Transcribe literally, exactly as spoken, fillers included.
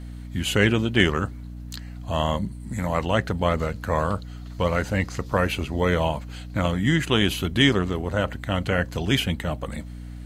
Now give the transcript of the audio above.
you say to the dealer, um, you know, I'd like to buy that car, but I think the price is way off. Now, usually it's the dealer that would have to contact the leasing company